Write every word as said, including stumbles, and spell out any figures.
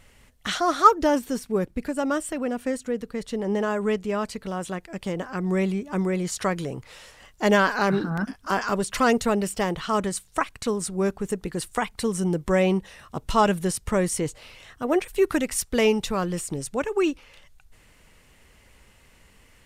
How how does this work? Because I must say, when I first read the question and then I read the article, I was like, okay, no, I'm really I'm really struggling. And I, um, uh-huh. I, I was trying to understand, how does fractals work with it? Because fractals in the brain are part of this process. I wonder if you could explain to our listeners, what are we...